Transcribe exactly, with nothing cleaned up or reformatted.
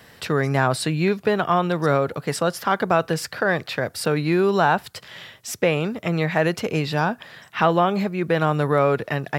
touring now. So you've been on the road. Okay, so let's talk about this current trip. So you left Spain and you're headed to Asia. How long have you been on the road? And I